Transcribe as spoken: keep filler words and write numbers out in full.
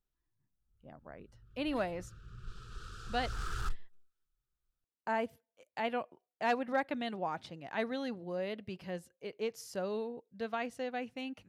Yeah, right. Anyways, but I I don't I would recommend watching it. I really would, because it, it's so divisive, I think,